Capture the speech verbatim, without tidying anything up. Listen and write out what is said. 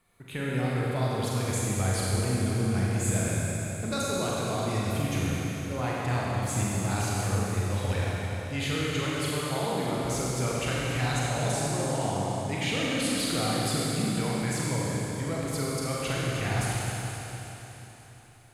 for carrying on your father's legacy by supporting number ninety-seven. And best of luck to Bobby in the future, though I doubt we've seen the last of her in La Jolla. Be sure to join us for all new episodes of TritonCast all summer long. Make sure you're subscribed so you don't miss a moment. New episodes of TritonCast